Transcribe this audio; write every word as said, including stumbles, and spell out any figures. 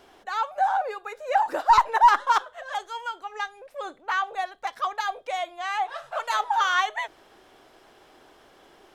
ดำน้ำอยู่ไปเที่ยวกันนะแล้วก็แบบกำลังฝึกดำไงแต่เขาดำเก่งไงเขาดำหายไป